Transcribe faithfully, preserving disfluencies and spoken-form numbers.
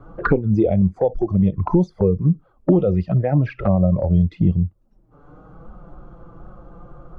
können Sie einem vorprogrammierten Kurs folgen oder sich an Wärmestrahlern orientieren.